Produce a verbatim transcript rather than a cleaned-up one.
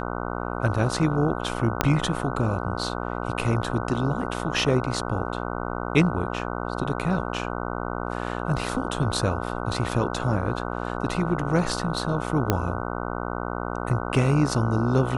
And as he walked through beautiful gardens, he came to a delightful shady spot, in which stood a couch. And he thought to himself, as he felt tired, that he would rest himself for a while and gaze on the lovely